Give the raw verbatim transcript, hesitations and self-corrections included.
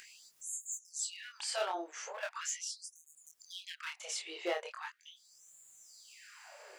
Selon vous, le processus n'a pas été suivi adéquatement.